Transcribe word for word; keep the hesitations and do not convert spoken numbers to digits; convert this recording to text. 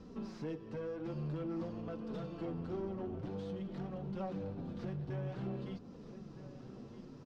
C'est elle que l'on matraque, que l'on poursuit, que l'on traque. C'est elle qui